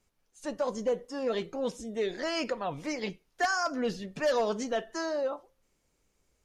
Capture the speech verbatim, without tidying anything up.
Cet ordinateur est considéré comme un véritable superordinateur.